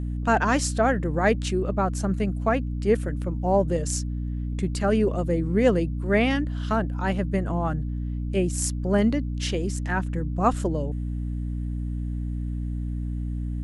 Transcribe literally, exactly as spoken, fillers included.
But I started to write you about something quite different from all this, to tell you of a really grand hunt I have been on, a splendid chase after buffalo.